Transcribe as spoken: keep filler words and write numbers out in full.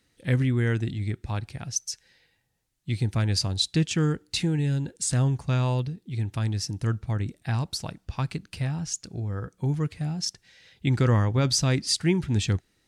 everywhere that you get podcasts. You can find us on Stitcher, TuneIn, SoundCloud. You can find us in third-party apps like Pocket Cast or Overcast. You can go to our website, stream from the show.